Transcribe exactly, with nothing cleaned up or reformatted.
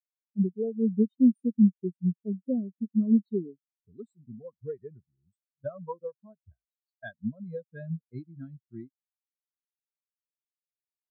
and a global digital fitness business for Dell Technologies. To listen to more great interviews, download our podcasts at Money F M eighty-nine point three